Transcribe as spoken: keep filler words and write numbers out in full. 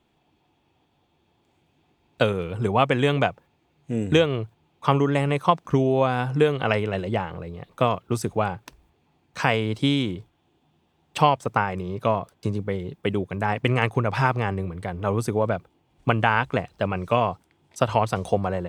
เออหรือว่าเป็นเรื่องแบบเรื่องความรุนแรงในครอบครัวเรื่องอะไรหลายๆอย่างอะไรเงี้ยก็รู้สึกว่าใครที่ชอบสไตล์นี้ก็จริงๆไปไปดูกันได้เป็นงานคุณภาพงานนึงเหมือนกันเรารู้สึกว่าแบบมันดาร์กแหละแต่มันก็สะท้อนสังคมอะไรห